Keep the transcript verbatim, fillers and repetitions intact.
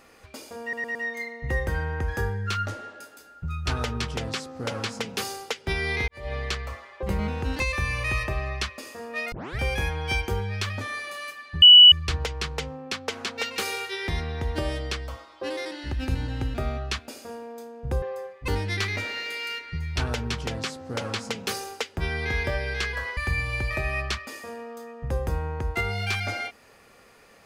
I'm just browsing. I'm just browsing.